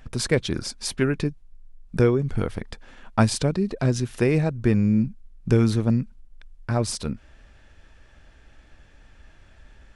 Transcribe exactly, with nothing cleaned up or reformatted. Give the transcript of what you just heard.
The sketches, spirited though imperfect, I studied as if they had been those of an Allston.